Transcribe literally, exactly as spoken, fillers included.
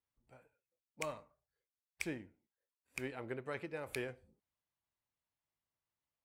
One, two, three. I'm going to break it down for you.